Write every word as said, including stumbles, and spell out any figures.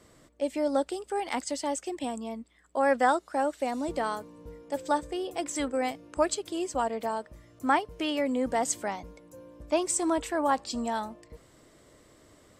If you're looking for an exercise companion or a Velcro family dog, the fluffy, exuberant Portuguese water dog might be your new best friend. Thanks so much for watching, y'all.